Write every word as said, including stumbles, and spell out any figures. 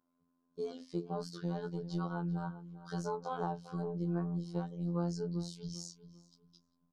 Il fait construire des dioramas présentant la faune des mammifères et oiseaux de Suisse.